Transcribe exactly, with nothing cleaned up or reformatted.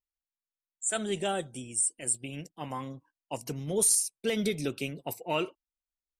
Some regard these as being among of the most splendid-looking of all